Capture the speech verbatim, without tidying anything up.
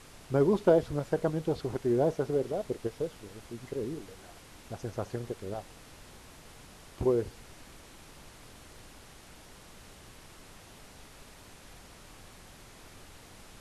Me gusta, es un acercamiento de subjetividades, es verdad, porque es eso, es increíble la, la sensación que te da. Pues